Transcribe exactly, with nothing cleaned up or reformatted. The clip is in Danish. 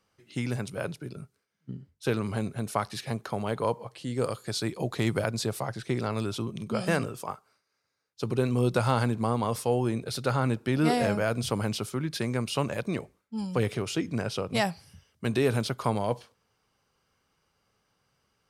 hele hans verdensbillede. Mm. Selvom han, han faktisk han kommer ikke op og kigger og kan se, okay, verden ser faktisk helt anderledes ud, end den gør mm. hernede fra. Så på den måde, der har han et meget, meget forud ind. Altså, der har han et billede ja, ja. af verden, som han selvfølgelig tænker, om sådan er den jo. Mm. For jeg kan jo se, den er sådan. Ja. Men det, at han så kommer op